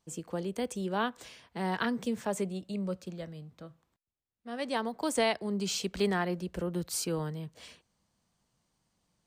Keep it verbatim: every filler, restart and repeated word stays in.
qualitativa eh, anche in fase di imbottigliamento. Ma vediamo cos'è un disciplinare di produzione.